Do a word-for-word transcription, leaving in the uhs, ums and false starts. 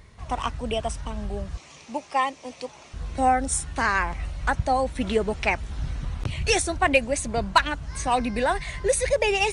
karakter aku di atas panggung, bukan untuk porn star atau video bokep. Iya sumpah deh, gue sebel banget selalu dibilang lu suka B D S